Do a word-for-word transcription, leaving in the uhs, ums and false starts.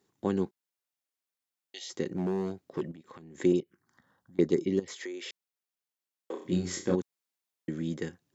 On occasions that more could be conveyed via the illustration being spelled to the reader.